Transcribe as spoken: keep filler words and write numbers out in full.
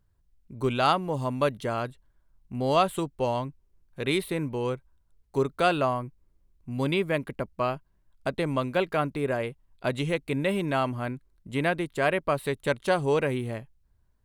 ਗੁਲਾਮ ਮੁਹੰਮਦ ਜਾਜ਼, ਮੋਆ ਸੂ ਪੋਂਗ, ਰੀ-ਸਿੰਹਬੋਰ, ਕੁਰਕਾ ਲਾਂਗ, ਮੁਨੀ ਵੈਂਕਟੱਪਾ ਅਤੇ ਮੰਗਲ ਕਾਂਤੀ ਰਾਏ ਅਜਿਹੇ ਕਿੰਨੇ ਹੀ ਨਾਮ ਹਨ, ਜਿਨ੍ਹਾਂ ਦੀ ਚਾਰੇ ਪਾਸੇ ਚਰਚਾ ਹੋ ਰਹੀ ਹੈ।